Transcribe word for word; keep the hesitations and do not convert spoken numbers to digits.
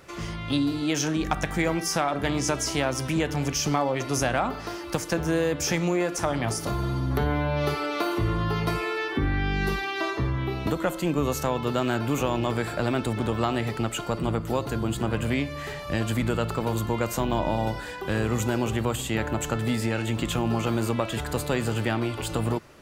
I jeżeli atakująca organizacja zbije tą wytrzymałość do zera, to wtedy przejmuje całe miasto. Do craftingu zostało dodane dużo nowych elementów budowlanych, jak na przykład nowe płoty bądź nowe drzwi. Drzwi dodatkowo wzbogacono o różne możliwości, jak na przykład wizjer, dzięki czemu możemy zobaczyć, kto stoi za drzwiami, czy to wróg.